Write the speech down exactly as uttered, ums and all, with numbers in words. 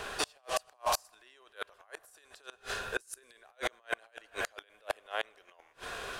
hat Papst Leo der dreizehnte es in den allgemeinen Heiligenkalender hineingenommen.